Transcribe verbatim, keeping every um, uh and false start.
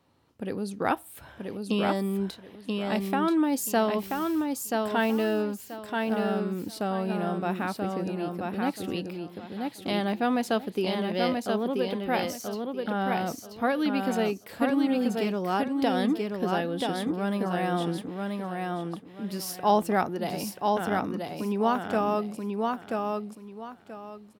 but it was rough. But it was and, rough. But it was and rough. I found myself. I found myself kind of, kind of. Um, so you know, about halfway so, through the, you know, week of the next week. Of the next week. And I found myself at the end of it a little bit depressed. A little bit depressed. Partly because I couldn't really get a lot done because I was just running around, just running around, just all throughout the day, all throughout the day. When you walk dogs, when you walk dogs, when you walk dogs.